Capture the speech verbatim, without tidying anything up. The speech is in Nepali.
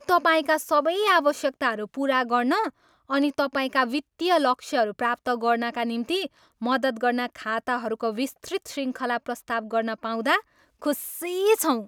तपाईँका सबै आवश्यकताहरू पुरा गर्न अनि तपाईँका वित्तीय लक्ष्यहरू प्राप्त गर्नाका निम्ति मद्दत गर्न खाताहरूको विस्तृत शृङ्खला प्रस्ताव गर्न पाउँदा खुसी छौँ।